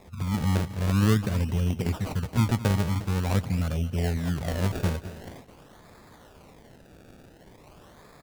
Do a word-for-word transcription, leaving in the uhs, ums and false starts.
language on a daily basis and integrate it into your life no matter where you are.